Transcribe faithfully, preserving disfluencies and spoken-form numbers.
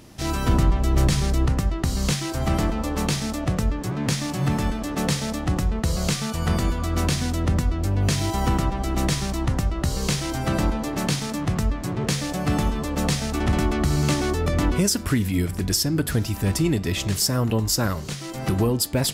Here's a preview of the December twenty thirteen edition of Sound on Sound, the world's best